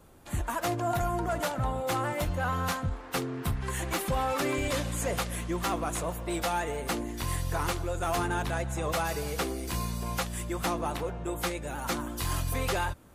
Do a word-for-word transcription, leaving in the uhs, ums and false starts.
I don't know, you know I can. If for real, say you have a softy body, come close, I wanna touch your body. You have a good do figure, figure.